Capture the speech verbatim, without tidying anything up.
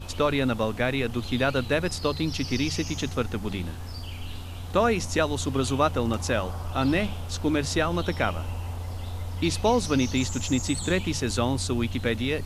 История на България до хиляда деветстотин четиридесет и четвърта година. То е изцяло с образователна цел, а не с комерциална такава. Използваните източници в трети сезон са Уикипедия